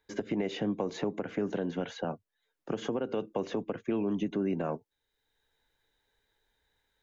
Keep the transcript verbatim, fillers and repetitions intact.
es defineixen pel seu perfil transversal, però sobretot pel seu perfil longitudinal.